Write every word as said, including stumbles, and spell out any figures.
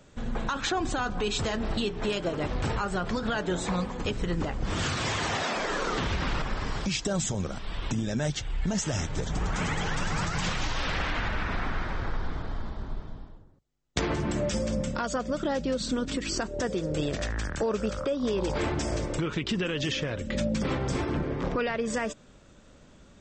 Akşam saat beşten yediye kadar Azadlık Radyosu'nun efirinde. İşten sonra dinlemek məsləhətdir. Azadlıq Radiosunu Türksat'ta dinleyin. Orbit'te yeri. qırx iki derece şərq. Polarizasyon.